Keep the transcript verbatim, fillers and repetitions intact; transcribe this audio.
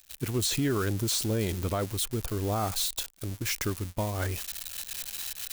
It was here in this lane that I was with her last, and wished her good-bye.